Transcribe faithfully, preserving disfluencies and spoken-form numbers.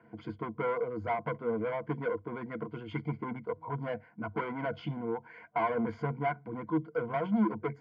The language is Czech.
přistoupil Západ relativně odpovědně, protože všichni chtějí být obchodně napojeni na Čínu, ale my jsme nějak poněkud vlažní. Opět